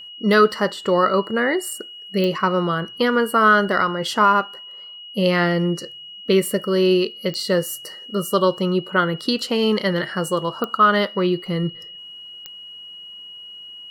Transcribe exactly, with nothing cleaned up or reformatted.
no-touch door openers. They have them on Amazon. They're on my shop. And basically, it's just this little thing you put on a keychain, and then it has a little hook on it where you can